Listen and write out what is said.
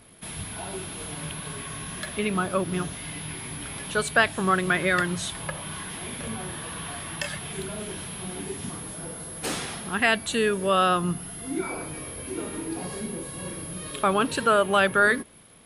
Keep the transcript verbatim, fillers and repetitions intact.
Eating my oatmeal. Just back from running my errands. I had to, um, I went to the library.